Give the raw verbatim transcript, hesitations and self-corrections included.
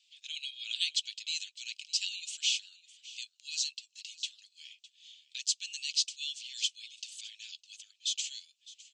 I don't know what I expected either, but I can tell you for sure, it wasn't that he'd turn away. I'd spend the next twelve years waiting to find out whether it was true.